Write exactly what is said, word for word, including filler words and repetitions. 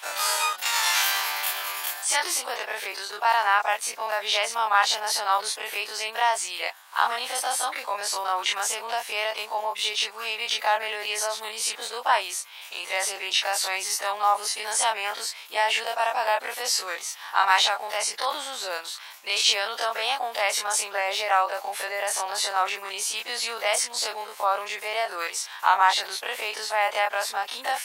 cento e cinquenta prefeitos do Paraná participam da vigésima Marcha Nacional dos Prefeitos em Brasília. A manifestação, que começou na última segunda-feira, tem como objetivo reivindicar melhorias aos municípios do país. Entre as reivindicações estão novos financiamentos e ajuda para pagar professores. A marcha acontece todos os anos. Neste ano também acontece uma Assembleia Geral da Confederação Nacional de Municípios e o décimo segundo Fórum de Vereadores. A Marcha dos Prefeitos vai até a próxima quinta-feira.